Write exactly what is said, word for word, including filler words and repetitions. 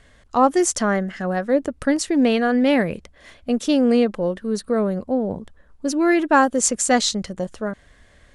All this time, however, the prince remained unmarried, and King Leopold, who was growing old, was worried about the succession to the throne.